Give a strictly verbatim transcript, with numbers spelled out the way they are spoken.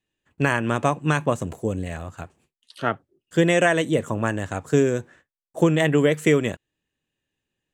นานมา มากพอสมควรแล้วครับครับคือในรายละเอียดของมันนะครับคือคุณแอนดรูว์ เวกฟิลด์เนี่ย